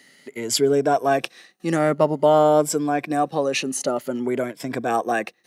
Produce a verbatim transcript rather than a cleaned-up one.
is really that, like, you know, bubble baths and, like, nail polish and stuff, and we don't think about, like,